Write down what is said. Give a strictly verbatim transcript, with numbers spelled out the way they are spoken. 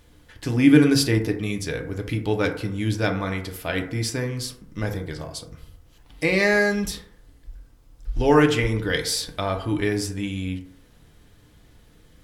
To leave it in the state that needs it, with the people that can use that money to fight these things, I think is awesome. And Laura Jane Grace, uh, who is the